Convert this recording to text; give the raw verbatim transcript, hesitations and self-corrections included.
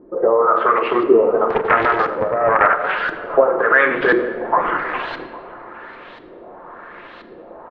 que ahora son los últimos que nos están dando la palabra fuertemente.